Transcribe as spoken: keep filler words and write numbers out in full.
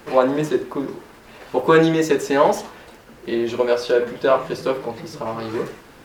pour animer cette, pour co-animer cette séance. Et je remercierai plus tard Christophe quand il sera arrivé.